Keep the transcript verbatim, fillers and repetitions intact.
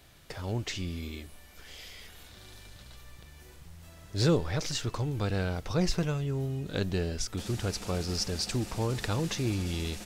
County. So, herzlich willkommen bei der Preisverleihung des Gesundheitspreises des Two Point County.